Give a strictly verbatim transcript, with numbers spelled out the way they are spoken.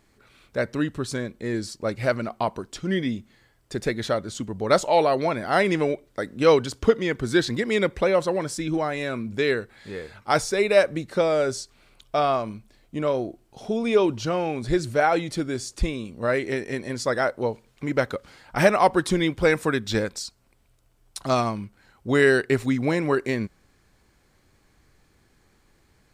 That three percent is like having an opportunity to take a shot at the Super Bowl. That's all I wanted. I ain't even like, yo, just put me in position. Get me in the playoffs. I want to see who I am there. Yeah. I say that because, um, you know, Julio Jones, his value to this team, right? And, and, and it's like, I well, let me back up. I had an opportunity playing for the Jets um, where if we win, we're in.